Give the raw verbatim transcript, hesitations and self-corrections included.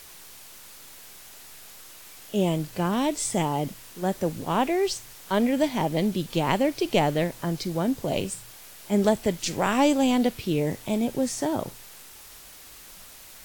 And God said, let the waters under the heaven be gathered together unto one place, and let the dry land appear, and it was so.